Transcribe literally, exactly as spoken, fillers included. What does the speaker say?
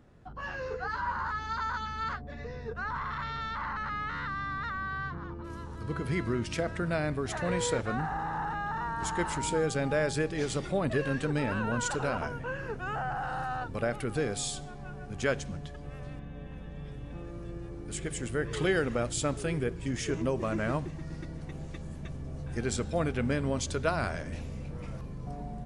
The book of Hebrews, chapter nine, verse twenty-seven, the scripture says, "And as it is appointed unto men once to die, but after this, the judgment." The scripture is very clear about something that you should know by now. It is appointed to men once to die.